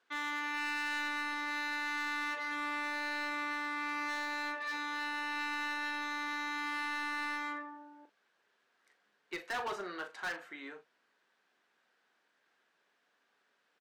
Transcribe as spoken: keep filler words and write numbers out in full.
If that wasn't enough time for you,